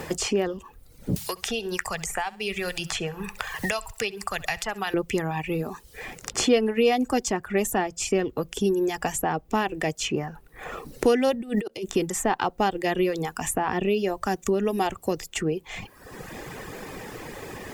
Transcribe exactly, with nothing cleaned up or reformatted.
Achiel. Okinyi kod saa abiriyo odiechieng', dok piny kod atamalo piero ariyo. Chieng' rieny kochakre saa achiel okinyi nyaka saa apar gachiel. Polo dudo e kind saa apar gariyo nyaka saa ariyo ka thuolo mar koth chwe.